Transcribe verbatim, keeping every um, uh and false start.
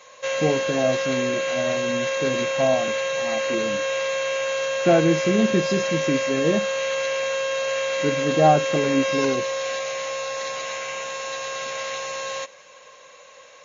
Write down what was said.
four thousand thirty-five R P M. So there's some inconsistencies there with regards to Lenz's law.